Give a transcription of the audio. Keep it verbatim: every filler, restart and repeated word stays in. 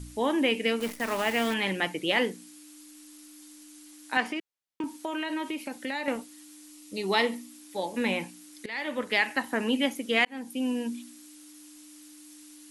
Conde, creo que se robaron el material. Así por la noticia, claro. Igual fome, claro, porque hartas familias se quedaron sin